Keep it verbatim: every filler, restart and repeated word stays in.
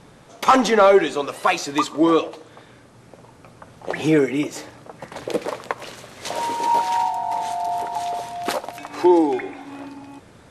Pungent odours on the face of this world. And here it is. Whew.